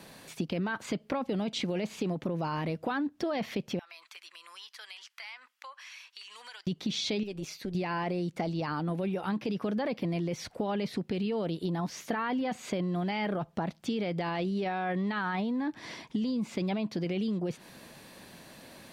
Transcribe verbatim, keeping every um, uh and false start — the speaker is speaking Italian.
Ma se proprio noi ci volessimo provare, quanto è effettivamente diminuito nel tempo il numero di chi sceglie di studiare italiano? Voglio anche ricordare che nelle scuole superiori in Australia, se non erro a partire da year nine, l'insegnamento delle lingue